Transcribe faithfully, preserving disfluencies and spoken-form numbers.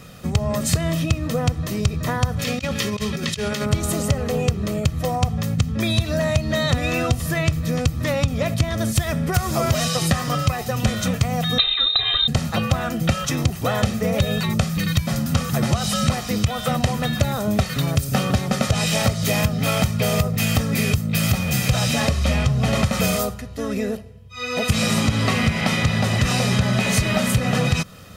Saying what the idea of this is a limit for me right now. You say today I can't separate. I went to summer fight, I met you every. I want you one day. I was waiting for the moment I had known, but I cannot talk to you. But I cannot talk to you.